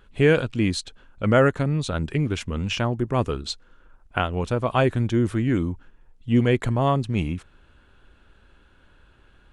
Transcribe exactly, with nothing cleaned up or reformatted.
Here, at least, Americans and Englishmen shall be brothers, and whatever I can do for you, you may command me